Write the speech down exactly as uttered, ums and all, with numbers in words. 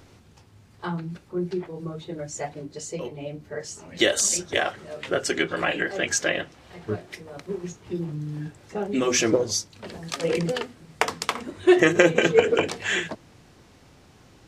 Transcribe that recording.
Um, when people motion or second, just say your name first. Yes, yeah, that's a good reminder. I, Thanks, Diane. I thought to know who was who. Motion was.